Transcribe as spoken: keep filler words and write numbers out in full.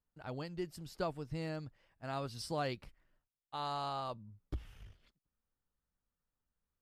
I went and did some stuff with him, and I was just like, uh,